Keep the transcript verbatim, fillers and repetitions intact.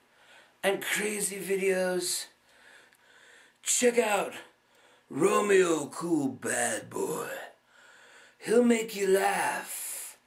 and crazy videos, check out Romeo Cool Bad Boy. He'll make you laugh.